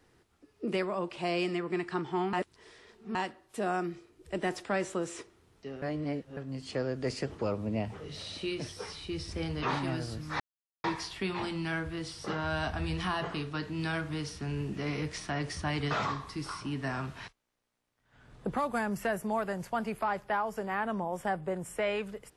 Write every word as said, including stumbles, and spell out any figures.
they were okay and they were going to come home. That, um, that's priceless. She's, she's saying that she was extremely nervous, uh, I mean happy, but nervous and ex excited to, to see them. The program says more than twenty-five thousand animals have been saved